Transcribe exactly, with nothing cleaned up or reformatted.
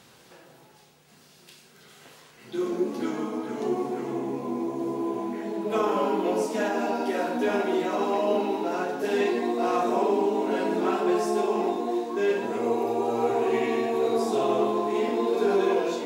Dans mon scat, quatre demi-heures, matin, à home and my best.